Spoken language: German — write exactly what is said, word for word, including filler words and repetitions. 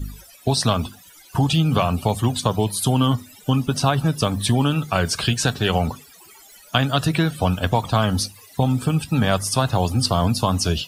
Russland. Putin warnt vor Flugverbotszone und bezeichnet Sanktionen als Kriegserklärung. Ein Artikel von Epoch Times vom fünften März zweitausendzweiundzwanzig.